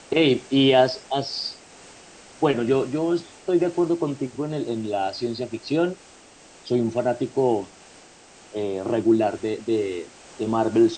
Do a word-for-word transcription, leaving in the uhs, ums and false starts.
Ey, y has, has, bueno, yo, yo estoy de acuerdo contigo en el, en la ciencia ficción. Soy un fanático eh, regular de, de, de Marvel.